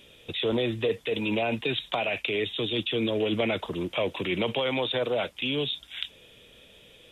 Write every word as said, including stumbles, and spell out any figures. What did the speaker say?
acciones determinantes para que estos hechos no vuelvan a ocurrir. No podemos ser reactivos.